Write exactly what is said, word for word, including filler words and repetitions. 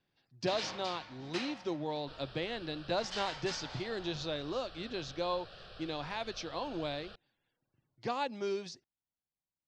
does not leave the world abandoned, does not disappear and just say, look, you just go, you know, have it your own way. God moves